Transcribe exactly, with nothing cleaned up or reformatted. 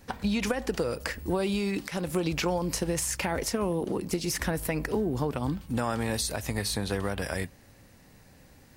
You'd read the book. Were you kind of really drawn to this character, or did you kind of think, oh, hold on? No, I mean, I, I think as soon as I read it, I